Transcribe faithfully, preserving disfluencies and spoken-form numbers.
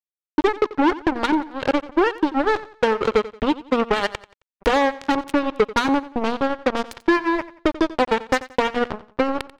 It is working money, it is working work, though it is beastly work. Their country, dishonest natives, and its poor, such as ever frustrated in food,